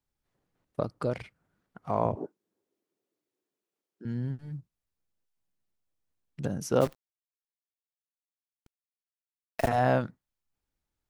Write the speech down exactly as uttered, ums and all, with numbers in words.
فكر. اه. مم، بالظبط. آه